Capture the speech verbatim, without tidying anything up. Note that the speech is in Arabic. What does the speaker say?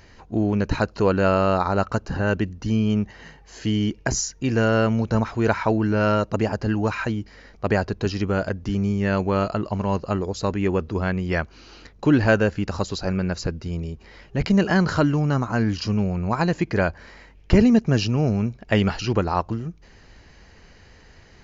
ونتحدث على علاقتها بالدين في أسئلة متمحورة حول طبيعة الوحي، طبيعة التجربة الدينية والأمراض العصبية والذهانية، كل هذا في تخصص علم النفس الديني. لكن الآن خلونا مع الجنون. وعلى فكرة كلمة مجنون أي محجوب العقل